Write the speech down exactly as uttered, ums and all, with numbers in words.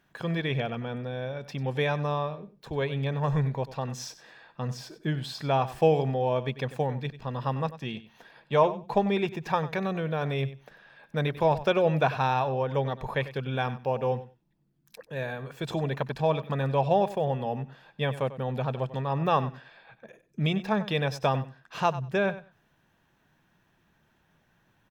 grund i det hela, men eh, Timo Werner tror jag ingen har undgått hans, hans usla form och vilken formdipp han har hamnat i. Jag kom ju lite i tankarna nu när ni, när ni pratade om det här och långa projekt och Lampard och eh, förtroendekapitalet man ändå har för honom jämfört med om det hade varit någon annan. Min tanke är nästan, hade